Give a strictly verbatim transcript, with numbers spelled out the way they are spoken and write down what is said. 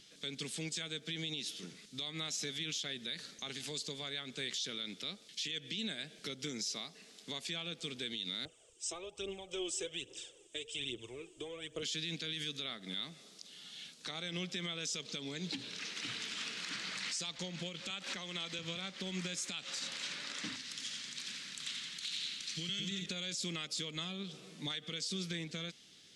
pentru funcția de prim-ministru. Doamna Sevil Șaideh ar fi fost o variantă excelentă și e bine că dânsa va fi alături de mine. Salut în mod deosebit echilibrul domnului președinte Liviu Dragnea, care în ultimele săptămâni s-a comportat ca un adevărat om de stat, punând interesul național mai presus de interes